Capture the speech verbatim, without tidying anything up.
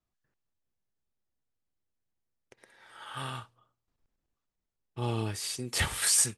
아, 진짜 무슨